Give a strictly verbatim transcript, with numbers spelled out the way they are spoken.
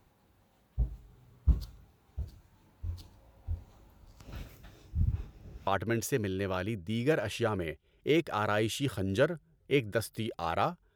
apartment سے ملنے والی دیگر اشیاء میں ایک آرائشی خنجر، ایک دستی آرا